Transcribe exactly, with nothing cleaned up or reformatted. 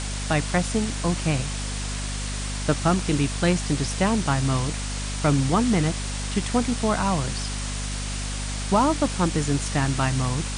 by pressing OK. The pump can be placed into standby mode from one minute to twenty-four hours. While the pump is in standby mode,